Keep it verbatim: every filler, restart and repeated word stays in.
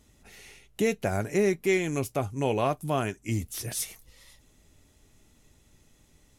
Ketään ei kiinnosta, nolaat vain itsesi.